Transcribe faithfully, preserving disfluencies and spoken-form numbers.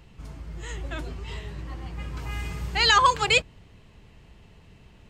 Đây là không có đi.